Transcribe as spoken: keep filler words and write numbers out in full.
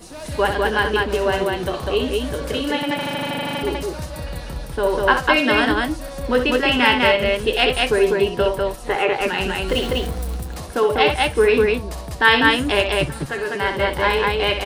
Squat automatic one to eight. So, three minus two. So, after nun, multiply natin si x squared dito sa x minus three. So, x squared times x, sagot natin ay x